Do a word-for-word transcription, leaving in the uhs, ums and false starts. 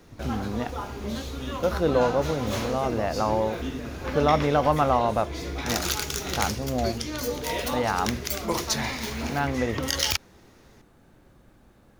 เนี่ยก็คือโลก็พูดอย่างนี้ทุกรอบแหละเราคือรอบนี้เราก็มารอแบบเนี่ยสามชั่วโมงสยามนั่งไปดิ